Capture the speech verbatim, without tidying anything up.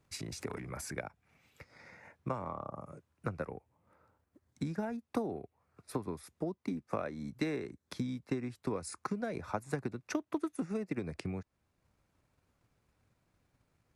信しておりますが、まあなんだろう、意外とそうそう Spotify で聞いてる人は少ないはずだけど、ちょっとずつ増えてるような気も